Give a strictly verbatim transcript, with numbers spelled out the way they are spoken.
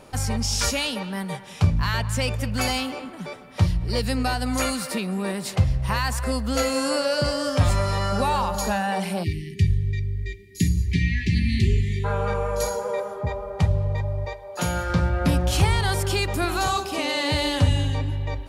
In shame, and I take the blame. Living by them rules, Teen Witch, high school blues. Walk ahead. You cannot keep provoking.